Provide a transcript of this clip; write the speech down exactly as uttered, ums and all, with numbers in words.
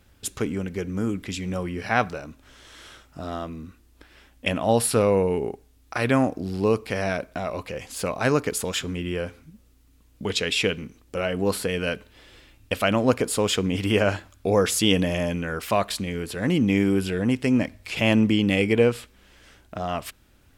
just put you in a good mood because you know you have them. Um, and also, I don't look at, uh, okay, so I look at social media, which I shouldn't, but I will say that if I don't look at social media or C N N or Fox News or any news or anything that can be negative, uh,